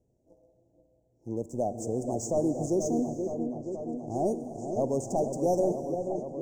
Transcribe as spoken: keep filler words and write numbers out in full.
And lift it up. So here's my starting position. All right, elbows tight together.